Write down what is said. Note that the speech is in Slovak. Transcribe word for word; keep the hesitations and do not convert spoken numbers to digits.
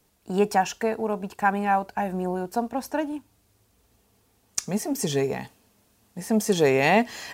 Je ťažké urobiť coming out aj v milujúcom prostredí? Myslím si, že je. Myslím si, že je.